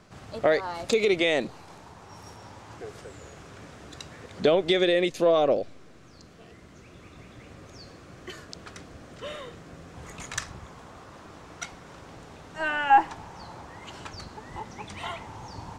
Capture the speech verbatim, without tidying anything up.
All right, high. Kick it again. Don't give it any throttle. Uh.